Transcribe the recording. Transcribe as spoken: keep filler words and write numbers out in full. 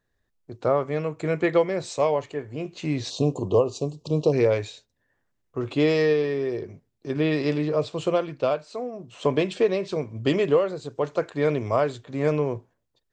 Eu tava vendo, querendo pegar o mensal, acho que é vinte e cinco dólares, cento e trinta reais. Porque ele, ele, as funcionalidades são, são bem diferentes, são bem melhores, né? Você pode estar criando imagens, criando.